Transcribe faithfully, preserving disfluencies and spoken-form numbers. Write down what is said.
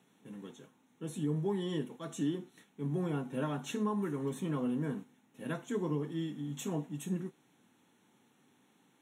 되는 거죠. 그래서 연봉이 똑같이 연봉이 한 대략 한 칠만 불 정도 수익 나가려면 대략적으로 이 이천육백